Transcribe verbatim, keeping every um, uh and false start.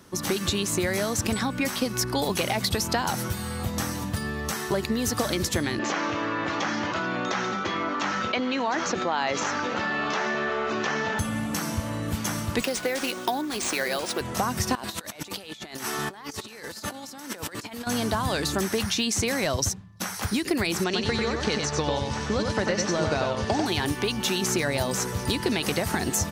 Big G cereals can help your kid's school get extra stuff, like musical instruments and new art supplies. Because they're the only cereals with box tops for education. Last year, schools earned over ten million dollars from Big G cereals. You can raise money, money for, for your, your kids' school. Look for this logo only on Big G cereals. You can make a difference.